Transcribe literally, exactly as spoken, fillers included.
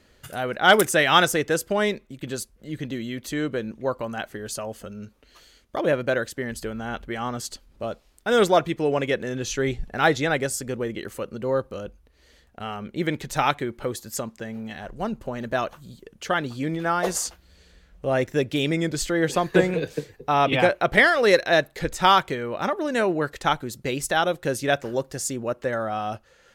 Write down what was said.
I would I would say honestly at this point you can just you can do YouTube and work on that for yourself and probably have a better experience doing that, to be honest. But I know there's a lot of people who want to get in the industry, and I G N I guess is a good way to get your foot in the door. But um, even Kotaku posted something at one point about y- trying to unionize like the gaming industry or something. Uh, because yeah. apparently at, at Kotaku, I don't really know where Kotaku's based out of because you'd have to look to see what their uh,